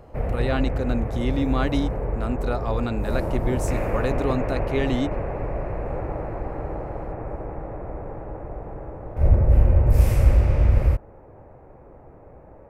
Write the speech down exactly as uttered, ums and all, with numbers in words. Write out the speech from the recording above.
ಪ್ರಯಾಣಿಕನನ್ ಗೇಲಿ ಮಾಡಿ ನಂತ್ರ ಅವನನ್ ನೆಲಕ್ಕೆ ಬೀಳ್ಸಿ ಹೊಡೆದ್ರು ಅಂತ ಕೇಳಿ